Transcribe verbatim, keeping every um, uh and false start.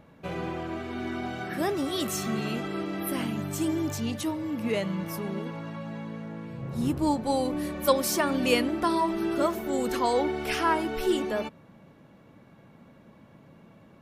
和你一起在荆棘中远足，一步步走向镰刀和斧头开辟的